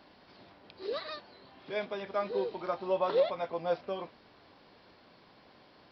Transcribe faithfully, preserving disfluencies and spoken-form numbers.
Chciałem, panie Franku, pogratulować, bo pan jako nestor